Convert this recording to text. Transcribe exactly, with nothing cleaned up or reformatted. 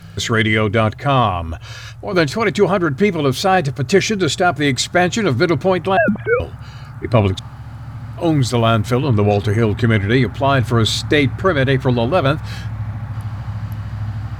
radio dot com. More than twenty-two hundred people have signed a petition to stop the expansion of Middle Point landfill. Republic owns the landfill in the Walter Hill community, applied for a state permit April eleventh.